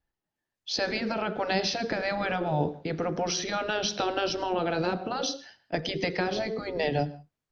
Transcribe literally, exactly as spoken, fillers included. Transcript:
S'havia de reconèixer que Déu era bo i proporciona estones molt agradables a qui té casa i cuinera.